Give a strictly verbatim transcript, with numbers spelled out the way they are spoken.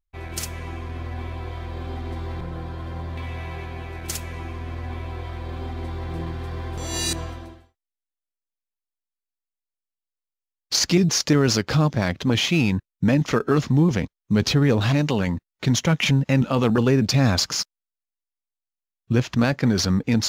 Skid steer is a compact machine, meant for earth moving, material handling, construction and other related tasks. Lift mechanism in